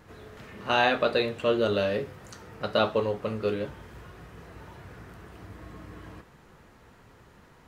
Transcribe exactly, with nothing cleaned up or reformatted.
हा ॲप आता इन्स्टॉल झाला आहे. आता आपण ओपन करूया.